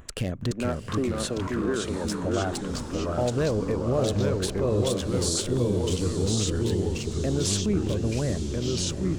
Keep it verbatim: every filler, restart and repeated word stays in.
camp did not prove so dreary as the last one, although it was more exposed to the swoons of the waters and the sweep of the wind.